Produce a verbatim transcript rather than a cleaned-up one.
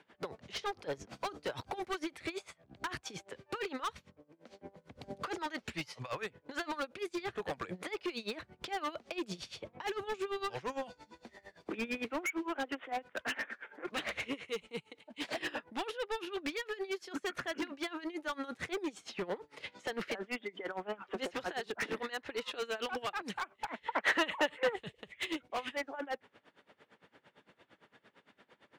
Donc, chanteuse, auteure, compositrice, artiste, polymorphe. Quoi demander de plus ? Bah oui. Nous avons le plaisir d'accueillir Cavo Eddy. Allô, bonjour. Bonjour. Oui, bonjour, Radio sept. Bonjour, bonjour, bienvenue sur cette radio, bienvenue dans notre émission. Ça nous fait... Ah, j'ai dit à l'envers. C'est pour ça, je, je remets un peu les choses à l'endroit. On faisait droit à